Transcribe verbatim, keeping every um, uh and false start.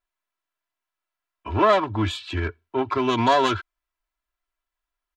В августе около малых